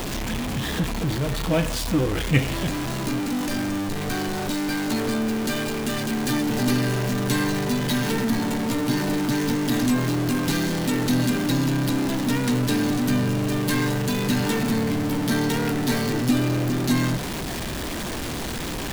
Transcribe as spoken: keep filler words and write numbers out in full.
That's quite the story.